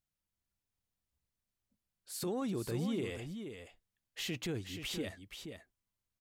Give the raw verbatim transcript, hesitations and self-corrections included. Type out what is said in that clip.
所有的夜是这一片，